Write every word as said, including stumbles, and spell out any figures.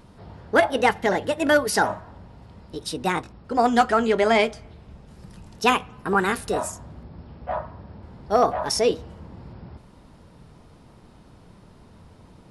Work, you daft pillock. Get the boots on. It's your dad. Come on, knock on, you'll be late. Jack, I'm on afters. Oh, I see.